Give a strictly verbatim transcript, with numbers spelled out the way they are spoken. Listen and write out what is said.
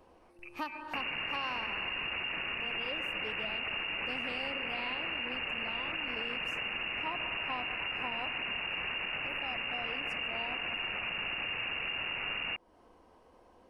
Ha ha ha! The race began. The hare ran with long leaps. Hop, hop, hop. The tortoise walked.